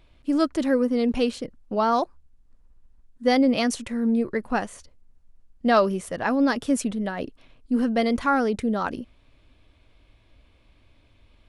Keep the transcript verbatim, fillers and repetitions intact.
He looked at her with an impatient, "Well?" Then, in answer to her mute request, "No," he said, "I will not kiss you tonight. You have been entirely too naughty."